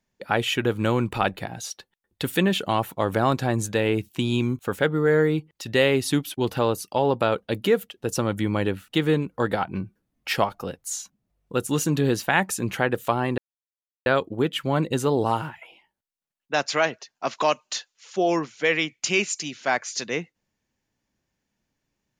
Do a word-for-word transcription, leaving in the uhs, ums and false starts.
I Should Have Known podcast. To finish off our Valentine's Day theme for February, today Soups will tell us all about a gift that some of you might have given or gotten, chocolates. Let's listen to his facts and try to find out which one is a lie. That's right. I've got four very tasty facts today.